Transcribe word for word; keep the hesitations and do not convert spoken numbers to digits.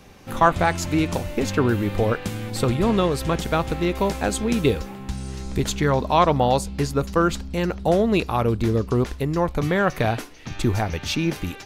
Carfax Vehicle History Report so you'll know as much about the vehicle as we do. Fitzgerald Auto Malls is the first and only auto dealer group in North America to have achieved the